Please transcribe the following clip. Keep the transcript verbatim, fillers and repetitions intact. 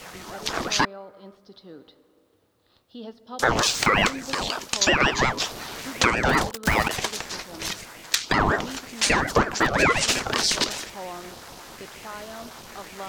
Editorial Institute. He has published numerous poems, criticism, poems, The Triumph of Love.